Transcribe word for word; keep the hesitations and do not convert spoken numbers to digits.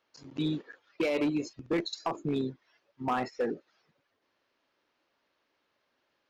This beak carries bits of me, myself.